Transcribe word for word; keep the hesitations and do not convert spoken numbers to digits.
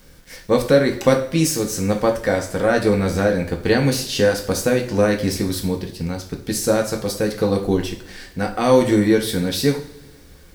Во-вторых, подписываться на подкаст «Радио Назаренко» прямо сейчас, поставить лайк, если вы смотрите нас, подписаться, поставить колокольчик на аудиоверсию, на всех